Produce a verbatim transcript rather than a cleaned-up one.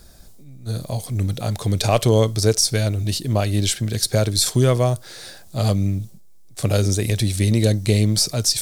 ne, auch nur mit einem Kommentator besetzt werden und nicht immer jedes Spiel mit Experte, wie es früher war. Ähm, von daher sind es natürlich weniger Games, als sie